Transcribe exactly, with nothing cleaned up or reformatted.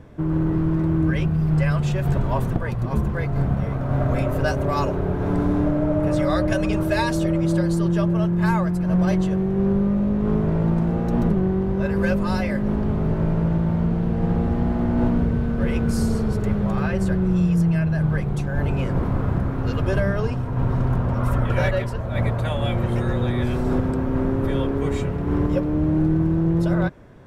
Brake, downshift, come off the brake, off the brake. There you go. Wait for that throttle. Because you are coming in faster, and if you start still jumping on power, it's going to bite you. Let it rev higher. Brakes, stay wide, start easing out of that brake, turning in. A little bit early. Through yeah, that I exit. Could, I could tell that was early and feel it pushing. Yep. It's alright.